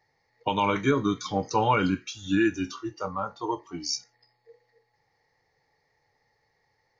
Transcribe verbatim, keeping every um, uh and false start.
Pendant la guerre de Trente Ans, elle est pillée et détruite à maintes reprises.